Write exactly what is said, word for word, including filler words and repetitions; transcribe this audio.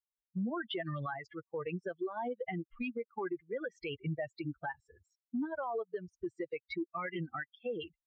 More generalized recordings of live and pre-recorded real estate investing classes, not all of them specific to Arden Arcade,